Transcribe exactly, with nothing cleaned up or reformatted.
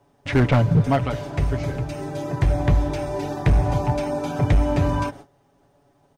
For your time. My pleasure. Appreciate it.